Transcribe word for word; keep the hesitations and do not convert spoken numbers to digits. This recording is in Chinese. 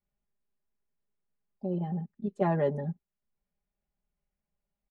对呀，一家人呢？